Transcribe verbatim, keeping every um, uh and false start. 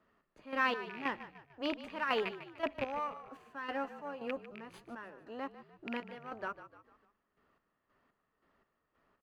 trener. Vi trente på for å få gjort mest mulig, men det var da